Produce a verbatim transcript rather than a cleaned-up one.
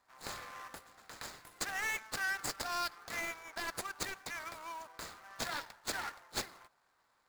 Take turns talking, that's what you do. Chuck, chuck, shoot.